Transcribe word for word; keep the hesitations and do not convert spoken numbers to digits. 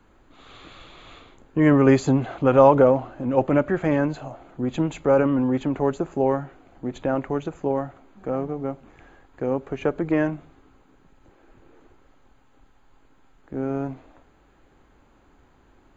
You're going to release and let it all go. And open up your hands. Reach them, spread them, and reach them towards the floor. Reach down towards the floor. Go, go, go. Go, push up again. Good.